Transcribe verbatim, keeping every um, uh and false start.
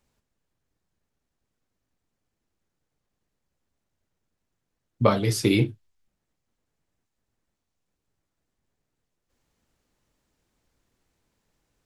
Vale, sí.